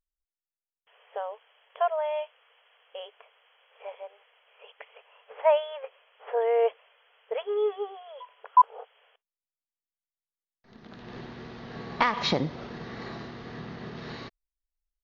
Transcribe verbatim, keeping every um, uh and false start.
So, totally. Eight, seven, six, five, four, three. Action.